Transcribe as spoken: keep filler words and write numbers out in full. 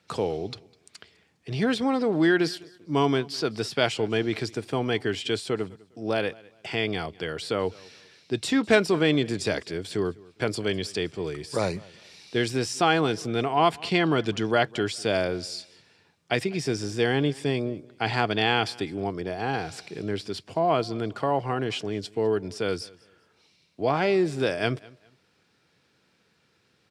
cold. And here's one of the weirdest moments of the special, maybe because the filmmakers just sort of let it hang out there. So the two Pennsylvania detectives, who are Pennsylvania State Police, right. There's this silence, and then off camera, the director says, I think he says, is there anything I haven't asked that you want me to ask? And there's this pause, and then Carl Harnisch leans forward and says, why is the em-